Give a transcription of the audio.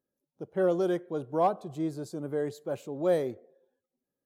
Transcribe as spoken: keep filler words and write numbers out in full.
The paralytic was brought to Jesus in a very special way.